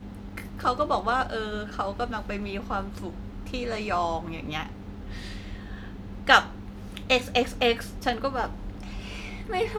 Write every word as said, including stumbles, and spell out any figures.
เขาก็บอกว่าเออเขากำลังไปมีความสุขที่ระยองอย่างเงี้ยกับ เอ็กซ์ เอ็กซ์ เอ็กซ์ ฉันก็แบบไม่